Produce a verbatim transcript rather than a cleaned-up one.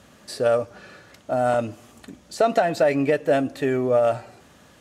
So um, sometimes I can get them to uh,